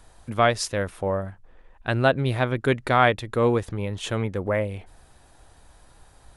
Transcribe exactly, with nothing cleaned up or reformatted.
advice, therefore, and let me have a good guide to go with me and show me the way.